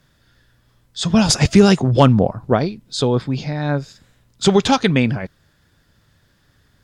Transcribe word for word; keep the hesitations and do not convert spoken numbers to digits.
So what else? I feel like one more, right? So if we have, so we're talking main high.